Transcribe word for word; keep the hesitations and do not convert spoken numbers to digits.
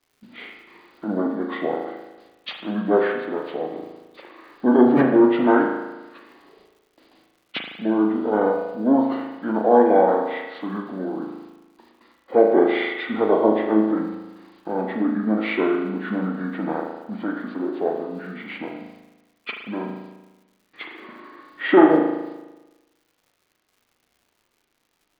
in my next life. And we bless you for that, Father. Lord, open your word tonight. Lord, uh, work in our lives for your glory. Help us to have our hearts open uh, to what you want to say and what you want to do tonight. We thank you for that, Father, in Jesus' name. Amen. So,